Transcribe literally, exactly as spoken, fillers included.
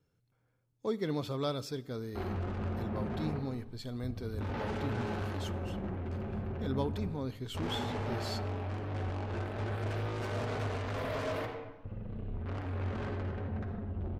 Hoy queremos hablar acerca del bautismo y especialmente del bautismo de Jesús. El bautismo de Jesús es